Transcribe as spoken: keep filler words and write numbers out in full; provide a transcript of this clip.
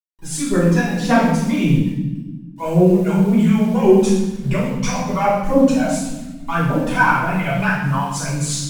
The superintendent shouted to me, "Oh, no, you won't. Don't talk about protest. I won't have any of that nonsense."